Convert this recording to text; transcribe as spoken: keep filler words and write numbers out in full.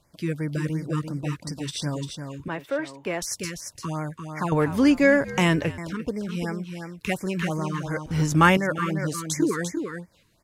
Thank you, everybody. Welcome back to the show. My first guests are Howard Vlieger and accompanying him, Kathleen Hella, his minor on his tour